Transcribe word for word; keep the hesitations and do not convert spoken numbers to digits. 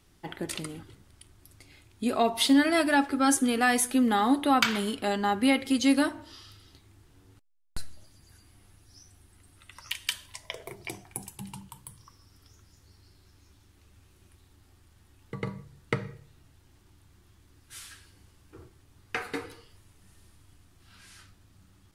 Add करते नहीं। ये ऑप्शनल है, अगर आपके पास वनीला आइसक्रीम ना हो तो आप नहीं ना भी ऐड कीजिएगा।